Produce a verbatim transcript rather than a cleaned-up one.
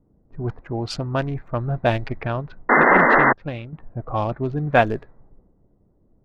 to withdraw some money from her bank account, the A T M claimed her card was invalid.